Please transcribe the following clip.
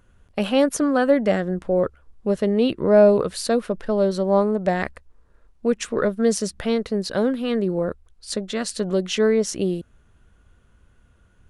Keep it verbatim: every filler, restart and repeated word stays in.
A handsome leather davenport, with a neat row of sofa pillows along the back, which were of Missus Panton's own handiwork, suggested luxurious ease.